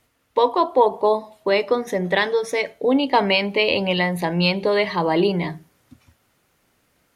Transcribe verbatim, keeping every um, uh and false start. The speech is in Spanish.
Poco a poco fue concentrándose únicamente en el lanzamiento de jabalina.